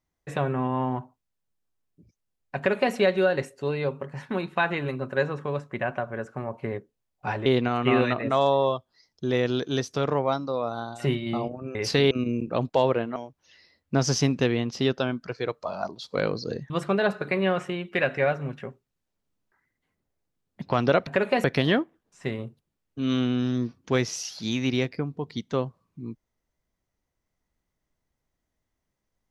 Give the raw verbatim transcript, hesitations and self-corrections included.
Eso no. Ah, creo que sí ayuda al estudio, porque es muy fácil encontrar esos juegos pirata, pero es como que, vale, Y no, no, chido no, eres. no le, le- le estoy robando a, a Sí, un, sí, sí, sí. un- a un pobre, no, no se siente bien. Sí, yo también prefiero pagar los juegos de. Vos cuando eras pequeño sí pirateabas mucho. Cuando era Creo que pequeño, sí. mm, pues sí, diría que un poquito.